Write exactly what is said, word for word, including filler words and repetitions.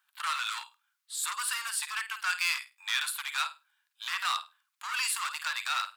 చిత్రాలలో సొగసైన సిగరెట్టు తాగే నేరస్తుడిగా లేదా పోలీసు అధికారిగా